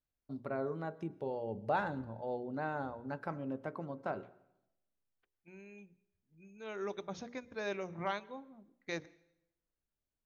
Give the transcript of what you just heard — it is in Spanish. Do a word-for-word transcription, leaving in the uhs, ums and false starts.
Comprar una tipo van o una, una camioneta como tal. Mm, no, lo que pasa es que entre los rangos que